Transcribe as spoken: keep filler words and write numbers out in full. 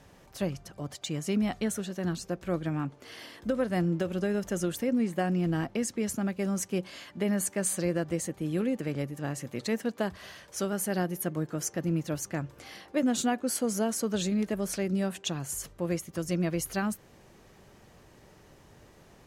Trade од чија земја ја слушате нашата програма. Добар ден, добродојдовте за уште едно издание на Ес Би Ес на македонски, денеска среда десети јули две илјади дваесет и четврта, со вас е Радица Бојковска-Димитровска. Веднаш накусо за содржините во следниот час. Повестите од земјава и странство